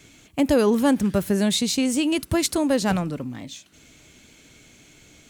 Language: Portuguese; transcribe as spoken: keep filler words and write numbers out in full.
Então eu levanto-me para fazer um xixizinho e depois tumba, já não durmo mais.